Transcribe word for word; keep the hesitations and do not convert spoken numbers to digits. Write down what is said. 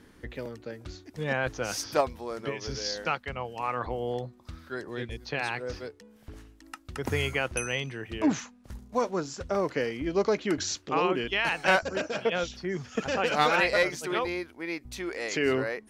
You're killing things. Yeah, it's a stumbling over there. Stuck in a water hole. Great way to attacked. describe it. Good thing you got the ranger here. Oof. What was... Okay, you look like you exploded. Oh, yeah, that freaked me out, too. I thought you How many eggs do we like, need? We need two eggs, two. right?